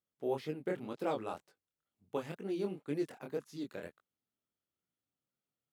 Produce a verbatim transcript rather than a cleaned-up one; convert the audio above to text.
پوشن پیٹھ مہ تراو لتھ ۔ بہٕ ہیٚکہٕ نہٕ یم کٕنتھ اگر ژٕ یہِ کرکھ ۔